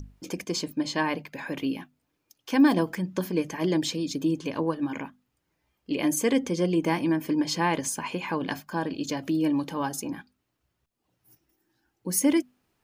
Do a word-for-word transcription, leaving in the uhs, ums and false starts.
لتكتشف مشاعرك بحرية، كما لو كنت طفل يتعلم شيء جديد لأول مرة، لأن سر التجلي دائما في المشاعر الصحيحة والأفكار الإيجابية المتوازنة. وسر